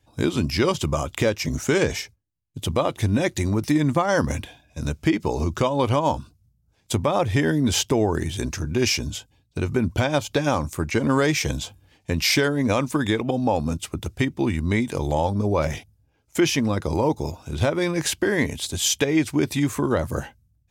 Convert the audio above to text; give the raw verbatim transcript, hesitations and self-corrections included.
isn't just about catching fish. It's about connecting with the environment and the people who call it home. It's about hearing the stories and traditions that have been passed down for generations and sharing unforgettable moments with the people you meet along the way. Fishing like a local is having an experience that stays with you forever.